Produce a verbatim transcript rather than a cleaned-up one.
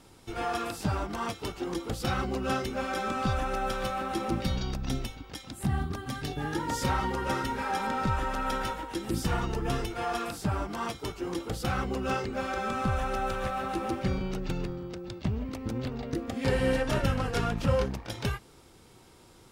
Sama kutuku samulanga, samulanga, samulanga, samulanga, sama kutuku samulanga. Yeah, mana mana chok.